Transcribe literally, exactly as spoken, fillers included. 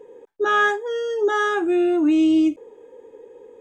Man Marui